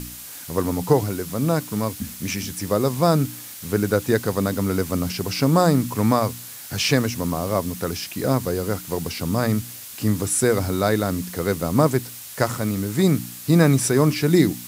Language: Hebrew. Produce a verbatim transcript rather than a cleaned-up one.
אבל במקור הלבנה, כלומר מישהי שצבעה לבן, ולדעתי הכוונה גם ללבנה שבשמיים, כלומר השמש במערב נוטה לשקיעה והירח כבר בשמיים, כי מבשר הלילה המתקרב והמוות, כך אני מבין, הנה הניסיון שלי הוא.